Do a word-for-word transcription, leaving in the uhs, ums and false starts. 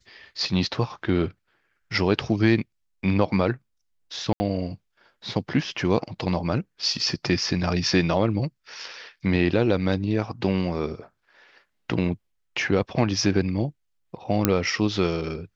C'est une histoire que j'aurais trouvé normale, sans, sans plus, tu vois, en temps normal, si c'était scénarisé normalement. Mais là, la manière dont, euh, dont tu apprends les événements rend la chose euh,